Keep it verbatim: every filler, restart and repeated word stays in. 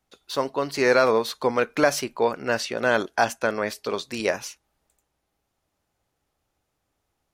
son considerados como el clásico nacional hasta nuestros días.